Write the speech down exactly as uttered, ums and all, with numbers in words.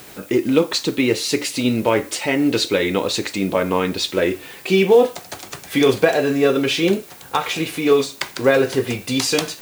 It looks to be a sixteen by ten display, not a sixteen by nine display. Keyboard feels better than the other machine, actually feels relatively decent.